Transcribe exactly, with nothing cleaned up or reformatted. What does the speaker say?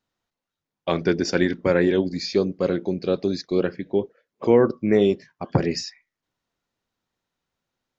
Antes de salir para ir a audición para el contrato discográfico, Courtney aparece.